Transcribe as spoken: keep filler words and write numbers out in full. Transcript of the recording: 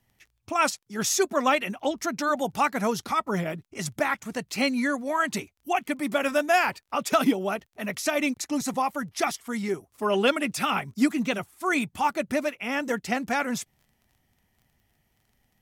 Plus, your super light and ultra-durable pocket hose Copperhead is backed with a ten-year warranty. What could be better than that? I'll tell you what, an exciting exclusive offer just for you. For a limited time, you can get a free pocket pivot and their ten pattern